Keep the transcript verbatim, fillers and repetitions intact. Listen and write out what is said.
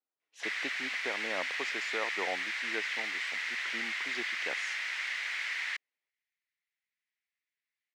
Cette technique permet à un processeur de rendre l'utilisation de son pipeline plus efficace.